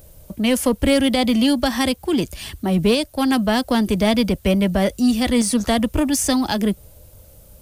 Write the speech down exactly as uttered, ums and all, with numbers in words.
Ne for prioridade liu bahare kulit, mas be quando a quantidade depende ba e resultado produção agrícola.